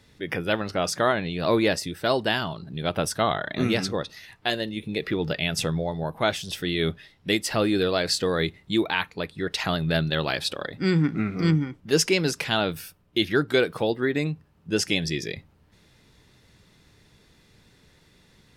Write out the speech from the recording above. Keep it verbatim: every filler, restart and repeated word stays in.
because everyone's got a scar, and you go, oh yes, you fell down and you got that scar, and mm-hmm. yes, of course. And then you can get people to answer more and more questions for you. They tell you their life story. You act like you're telling them their life story. Mm-hmm. Mm-hmm. Mm-hmm. This game is kind of, if you're good at cold reading, this game's easy.